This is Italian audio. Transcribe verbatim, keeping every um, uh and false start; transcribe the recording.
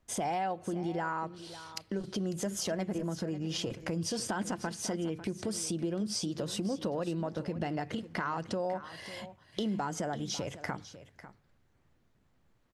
S E O, quindi la, l'ottimizzazione per i motori di ricerca. In sostanza far salire il più possibile un sito sui motori in modo che venga cliccato in base alla ricerca.